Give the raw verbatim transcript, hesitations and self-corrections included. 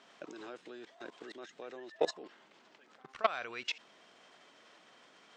and then hopefully they put as much weight on as possible. Prior to each